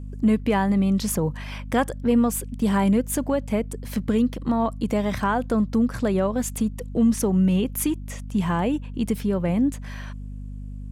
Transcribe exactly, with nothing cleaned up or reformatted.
nicht bei allen Menschen so. Gerade wenn man es zu Hause nicht so gut hat, verbringt man in dieser kalten und dunklen Jahreszeit umso mehr Zeit zu Hause in den vier Wänden.